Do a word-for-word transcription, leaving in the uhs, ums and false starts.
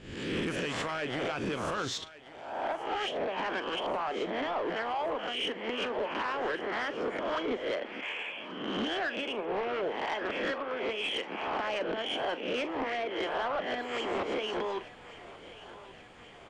If they tried, you got them first. Of course they haven't responded. No, they're all a bunch of miserable cowards, and that's the point of this. We are getting ruled as a civilization by a bunch of inbred, developmentally disabled